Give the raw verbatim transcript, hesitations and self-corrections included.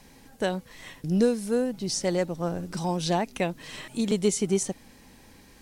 neveu du célèbre Grand Jacques. Il est décédé